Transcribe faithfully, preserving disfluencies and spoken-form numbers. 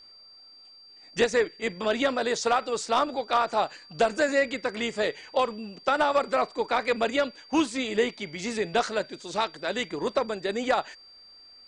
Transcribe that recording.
जैसे मरियम अलैहिस्सलाम को कहा था दर्जे की तकलीफ है, और तनावर दरख्त को कहा कि मरियम हुज़ी इलैकी बिजिज़्ज़ि नख़लति तुसाक़ित अलैकी रुतबन जनिय्या,